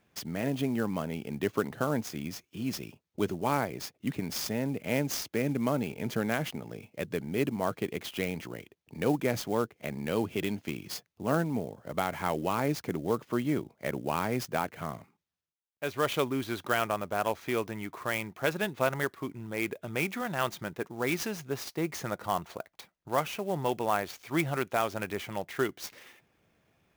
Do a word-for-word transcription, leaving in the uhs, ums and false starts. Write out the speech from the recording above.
managing your money in different currencies easy. With Wise, you can send and spend money internationally at the mid-market exchange rate. No guesswork and no hidden fees. Learn more about how Wise could work for you at wise dot com. As Russia loses ground on the battlefield in Ukraine, President Vladimir Putin made a major announcement that raises the stakes in the conflict. Russia will mobilize three hundred thousand additional troops.